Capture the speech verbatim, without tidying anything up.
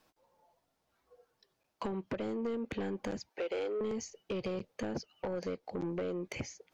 Comprenden plantas perennes, erectas o decumbentes.